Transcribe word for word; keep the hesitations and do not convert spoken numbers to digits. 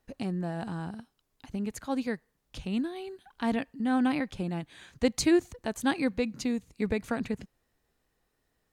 in the, uh, I think it's called your canine. I don't know, not your canine. The tooth, that's not your big tooth, your big front tooth.